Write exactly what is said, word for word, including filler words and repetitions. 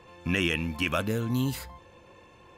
nejen divadelních,